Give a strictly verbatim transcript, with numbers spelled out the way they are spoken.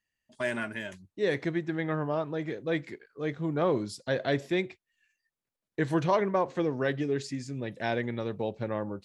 plan on him. Yeah, it could be Domingo Germán. Like, like, like, who knows? I, I think if we're talking about for the regular season, like adding another bullpen arm or